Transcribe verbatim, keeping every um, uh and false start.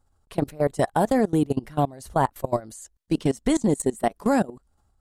compared to other leading commerce platforms because businesses that grow